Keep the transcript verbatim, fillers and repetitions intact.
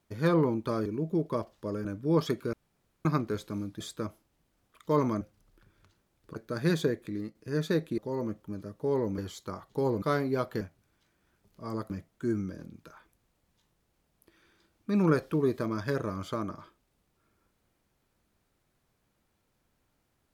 helluntai-lukukappaleinen vuosikerta Vanhan testamentista kolman että Hesekiel, Hesekiel kolmekymmentäkolme kolme jake alkaen kymmentä. Minulle tuli tämä Herran sana.